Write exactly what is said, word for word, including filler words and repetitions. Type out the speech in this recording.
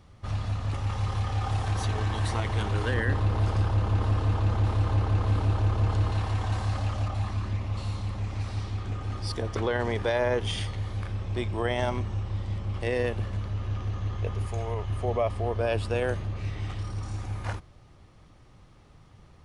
See what it looks like under there. It's got the Laramie badge, big ram head, got the four four by four badge there.